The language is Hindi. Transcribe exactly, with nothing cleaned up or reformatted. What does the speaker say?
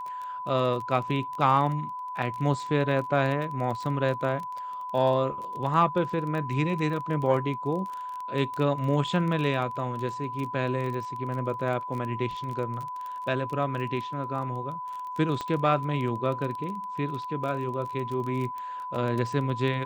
अ, काफी काम एटमॉस्फेयर रहता है, मौसम रहता है। और वहां पे फिर मैं धीरे धीरे अपने बॉडी को एक मोशन में ले आता हूँ। जैसे कि पहले, जैसे कि मैंने बताया आपको, मेडिटेशन करना। पहले पूरा मेडिटेशन का काम होगा, फिर उसके बाद मैं योगा करके, फिर उसके बाद योगा के जो भी अ, जैसे मुझे